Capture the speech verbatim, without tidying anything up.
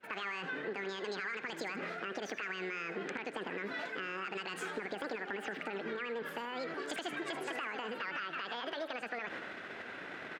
Stawiała do mnie, do Michała, ona poleciła, kiedy szukałem produktu centrum, no, aby nagrać nowe piosenki, nowe pomysłów, które miałem, więc wszystko się stało, tak, tak, tak, ja tutaj nie chcę naszą wspólną